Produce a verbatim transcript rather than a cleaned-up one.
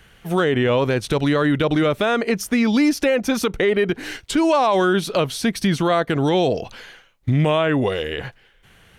Radio, that's W R U W F M. It's the least anticipated two hours of sixties rock and roll. My way.